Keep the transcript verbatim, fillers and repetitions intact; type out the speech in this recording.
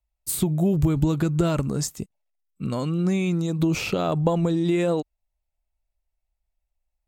сугубой благодарности. Но ныне душа обомлела.